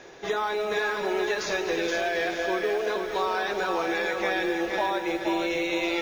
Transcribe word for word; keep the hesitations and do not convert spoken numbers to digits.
جعلناهم جسدا لا يأكلون الطعام وما كانوا خالدين